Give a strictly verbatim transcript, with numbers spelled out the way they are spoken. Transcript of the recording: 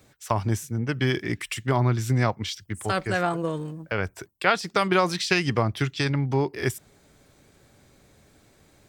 sahnesinin de bir küçük bir analizini yapmıştık bir Sarp podcast'ta. Levendoğlu'nun. Evet. Gerçekten birazcık şey gibi, hani Türkiye'nin bu eski